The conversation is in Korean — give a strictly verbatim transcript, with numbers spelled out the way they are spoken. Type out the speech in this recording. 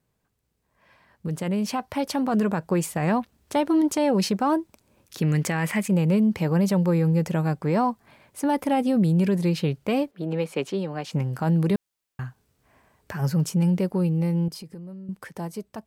문자는 샵 팔천 번으로 받고 있어요. 짧은 문자에 오십 원, 긴 문자와 사진에는 백 원의 정보 이용료 들어가고요. 스마트 라디오 미니로 들으실 때 미니 메시지 이용하시는 건 무료입니다. 방송 진행되고 있는 지금은 그다지 딱